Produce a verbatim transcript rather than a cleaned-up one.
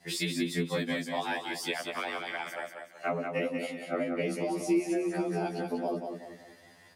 Your season to play baseball at U C F. I would think baseball season comes after football.